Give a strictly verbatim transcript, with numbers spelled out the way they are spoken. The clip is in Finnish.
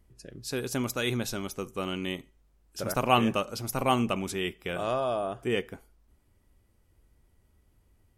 Se, se, semmoista ihme, semmoista, tota, no, niin, semmoista, ranta, semmoista rantamusiikkia. Aa. Tiedätkö?